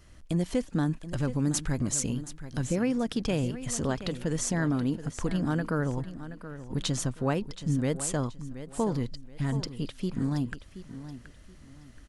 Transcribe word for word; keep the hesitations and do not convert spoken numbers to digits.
In the fifth month of a woman's pregnancy, a very lucky day is selected for the ceremony of putting on a girdle, which is of white and red silk, folded and eight feet in length.